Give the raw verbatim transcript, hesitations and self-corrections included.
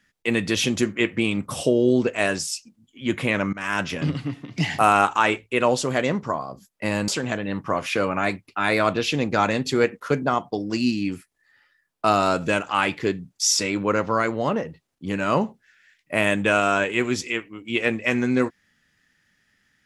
in addition to it being cold as you can't imagine, uh, I it also had improv, and Western had an improv show, and I I auditioned and got into it. Could not believe uh, that I could say whatever I wanted, you know, and uh, it was it and and then there.